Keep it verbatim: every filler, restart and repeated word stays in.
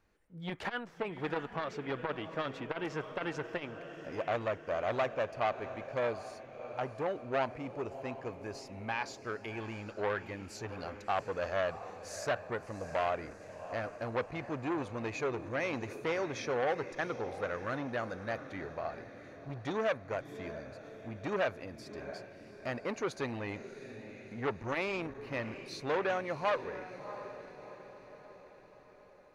You can think with other parts of your body, can't you? That is a, that is a thing. Yeah, I like that. I like that topic because I don't want people to think of this master alien organ sitting on top of the head, separate from the body. And, and what people do is when they show the brain, they fail to show all the tentacles that are running down the neck to your body. We do have gut feelings. We do have instincts. And interestingly, your brain can slow down your heart rate.